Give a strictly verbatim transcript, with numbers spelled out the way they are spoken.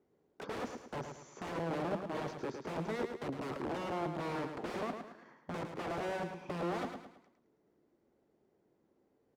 Plus, assignment was to study about nearby poor and the